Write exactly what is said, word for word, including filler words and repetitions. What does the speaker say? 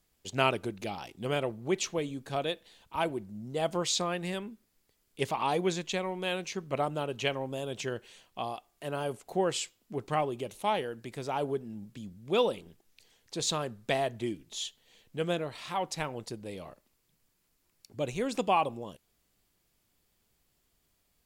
He's not a good guy. No matter which way you cut it, I would never sign him if I was a general manager, but I'm not a general manager. Uh, and I, of course, would probably get fired because I wouldn't be willing to sign bad dudes, no matter how talented they are. But here's the bottom line.